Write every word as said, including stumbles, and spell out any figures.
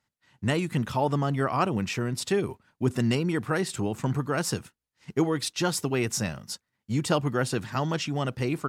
Now you can call them on your auto insurance too with the Name Your Price tool from Progressive. It works just the way it sounds. You tell Progressive how much you want to pay for